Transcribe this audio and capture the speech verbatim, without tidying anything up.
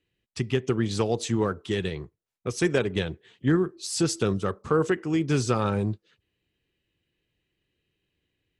to get the results you are getting. Let's say that again. Your systems are perfectly designed